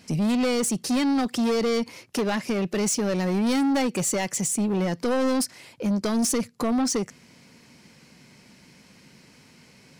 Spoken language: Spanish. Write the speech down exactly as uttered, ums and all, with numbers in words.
civiles, y quién no quiere que baje el precio de la vivienda y que sea accesible a todos. Entonces, ¿cómo se